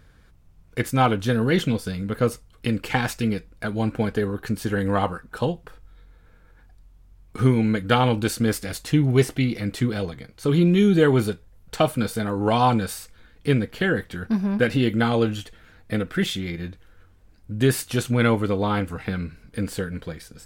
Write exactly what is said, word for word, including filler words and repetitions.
It's not a generational thing, because in casting it, at one point they were considering Robert Culp, whom McDonald dismissed as too wispy and too elegant. So he knew there was a toughness and a rawness in the character mm-hmm. that he acknowledged and appreciated. This just went over the line for him in certain places.